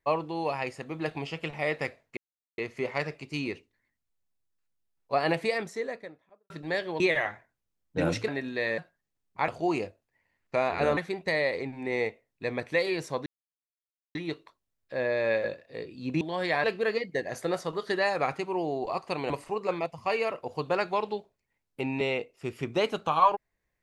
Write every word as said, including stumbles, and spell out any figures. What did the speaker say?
برضه هيسبب لك مشاكل حياتك في حياتك كتير. وانا في امثله كانت حاضره في دماغي وضيع. يعني. المشكله ان ال- على اخويا. فانا تمام. عارف انت ان لما تلاقي صديق آه، يبيع والله يعني كبيره جدا. اصل انا صديقي ده بعتبره اكتر من المفروض لما اتخير. وخد بالك برضو ان في في بدايه التعارف